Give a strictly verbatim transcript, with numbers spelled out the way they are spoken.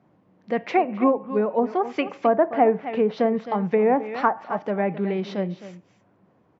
The trade group will also seek further clarifications on various parts of the regulations.